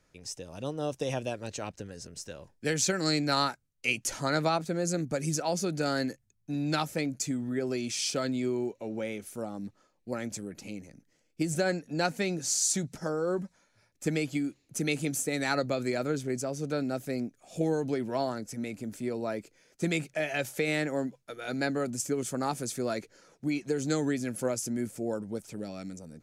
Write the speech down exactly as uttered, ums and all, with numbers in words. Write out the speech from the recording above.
still. I don't know if they have that much optimism still. There's certainly not a ton of optimism, but he's also done nothing to really shun you away from wanting to retain him. He's done nothing superb to make you to make him stand out above the others, but he's also done nothing horribly wrong to make him feel like to make a, a fan or a member of the Steelers front office feel like we there's no reason for us to move forward with Terrell Edmunds on the